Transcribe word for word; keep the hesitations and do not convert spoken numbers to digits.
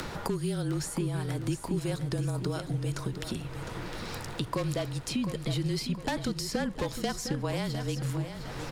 courir l'océan à la découverte d'un endroit où mettre pied. Et comme d'habitude, je ne suis pas toute seule pour faire ce voyage avec vous.